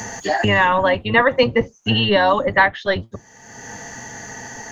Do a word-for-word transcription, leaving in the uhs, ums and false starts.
You know, like you never think the C E O is actually